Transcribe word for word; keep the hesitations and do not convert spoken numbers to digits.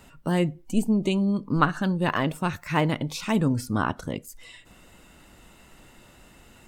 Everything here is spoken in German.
Bei diesen Dingen machen wir einfach keine Entscheidungsmatrix.